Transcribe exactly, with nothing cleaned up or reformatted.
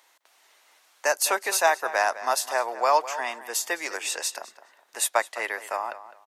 That circus acrobat must have a well-trained vestibular system, the spectator thought.